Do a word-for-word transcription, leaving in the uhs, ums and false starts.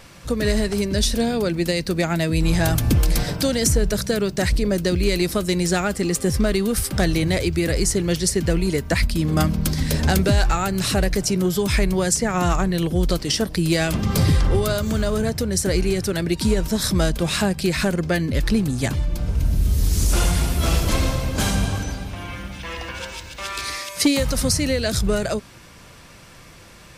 إلى هذه النشرة والبداية بعناوينها. تونس تختار التحكيم الدولي لفض نزاعات الاستثمار وفقا لنائب رئيس المجلس الدولي للتحكيم. أنباء عن حركة نزوح واسعة عن الغوطة الشرقية. ومناورات إسرائيلية أمريكية ضخمة تحاكي حربا إقليمية. في تفاصيل الأخبار أو